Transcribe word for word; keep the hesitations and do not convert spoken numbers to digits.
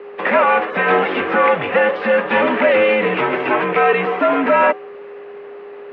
Cocktail, you told me that you've been waiting for somebody, somebody.